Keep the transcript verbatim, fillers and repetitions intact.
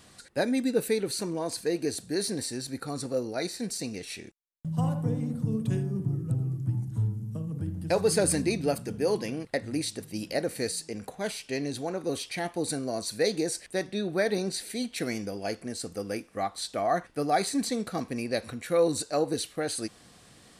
That may be the fate of some Las Vegas businesses because of a licensing issue. Elvis has indeed left the building, at least if the edifice in question is one of those chapels in Las Vegas that do weddings featuring the likeness of the late rock star. The licensing company that controls Elvis Presley